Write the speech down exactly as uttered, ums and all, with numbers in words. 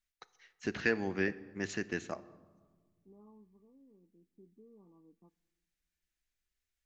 C'est très mauvais, mais c'était ça. Mais en vrai, euh, les T D, on n'avait pas